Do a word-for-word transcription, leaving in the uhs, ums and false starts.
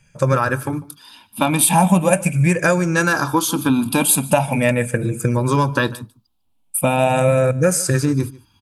طبعا عارفهم. فمش هاخد وقت كبير قوي ان انا اخش في الترس بتاعهم، يعني في ال- في المنظومه بتاعتهم. فبس يا سيدي.